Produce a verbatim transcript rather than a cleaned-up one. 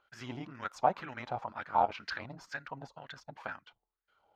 Sie liegen nur zwei Kilometer vom agrarischen Trainingszentrum des Ortes entfernt.